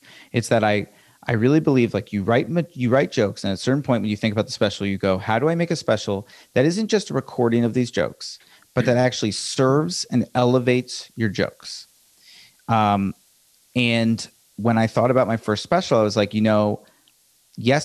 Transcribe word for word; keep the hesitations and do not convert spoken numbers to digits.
It's that I, I really believe like you write, you write jokes. And at a certain point when you think about the special, you go, how do I make a special that isn't just a recording of these jokes, but that actually serves and elevates your jokes? Um, and when I thought about my first special, I was like, you know, yes,